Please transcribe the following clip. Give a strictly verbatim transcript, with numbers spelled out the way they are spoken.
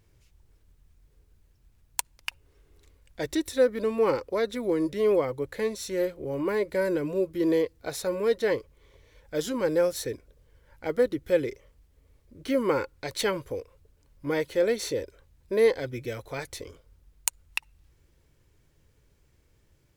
Atitire binom a wɔagye wɔn din wɔ agokansie wɔ ɔman Ghana mu bi ne Asamoah Gyan, Azumah Nelson, Abedi Pele, Gima Acheampong, Michael Essien ne Abigail Kwarteng.